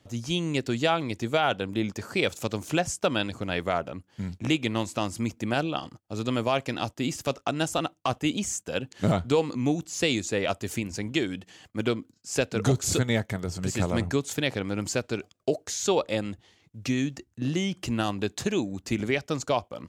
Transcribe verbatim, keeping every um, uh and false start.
att yinget och yanget i världen blir lite skevt för att de flesta människorna i världen mm. ligger någonstans mitt emellan. Alltså de är varken ateister, för att nästan ateister, ja. de motsäger sig att det finns en gud, men de sätter gudsförnekande också, som precis, vi kallar det. Men gudsförnekande, men de sätter också en gudliknande tro till vetenskapen.